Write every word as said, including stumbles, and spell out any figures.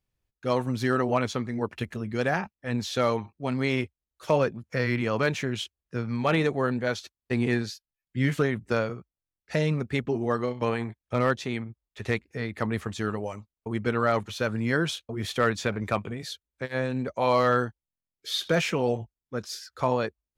go from zero to one is something we're particularly good at. And so when we call it A D L Ventures, the money that we're investing is usually the paying the people who are going on our team to take a company from zero to one. We've been around for seven years. We've started seven companies, and our special, let's call it